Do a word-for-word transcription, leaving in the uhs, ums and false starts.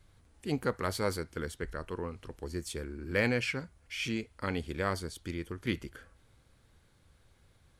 fiindcă plasează telespectatorul într-o poziție leneșă și anihilează spiritul critic.